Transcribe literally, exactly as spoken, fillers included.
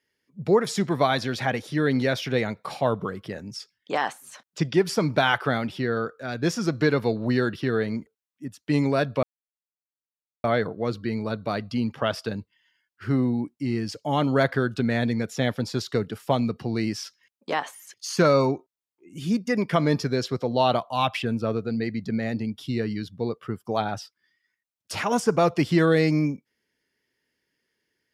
Board of Supervisors had a hearing yesterday on car break-ins. Yes. To give some background here, uh, this is a bit of a weird hearing. It's being led by, or was being led by Dean Preston, who is on record demanding that San Francisco defund the police. Yes. So he didn't come into this with a lot of options other than maybe demanding Kia use bulletproof glass. Tell us about the hearing.